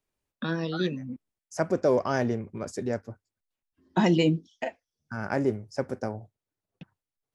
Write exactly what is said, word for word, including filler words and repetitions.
Alim. Siapa tahu alim maksud dia apa? Alim. Ha, alim. Siapa tahu?